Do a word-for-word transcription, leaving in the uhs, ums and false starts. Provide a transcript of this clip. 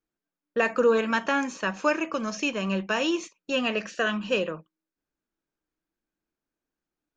La cruel matanza fue reconocida en el país y en el extranjero.